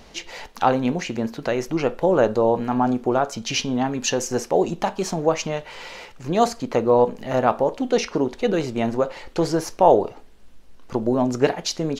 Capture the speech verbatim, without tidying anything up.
ale nie musi, więc tutaj jest duże pole do na manipulacji ciśnieniami przez zespoły i takie są właśnie wnioski tego raportu, dość krótkie, dość zwięzłe. To zespoły, próbując grać tymi